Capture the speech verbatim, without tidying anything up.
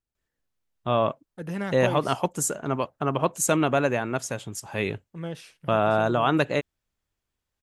اه. ادهنها إيه، حط كويس. احط س... انا ب... انا بحط سمنه بلدي عن نفسي عشان صحيه. ماشي، نحط سمنة فلو بلدي. عندك اي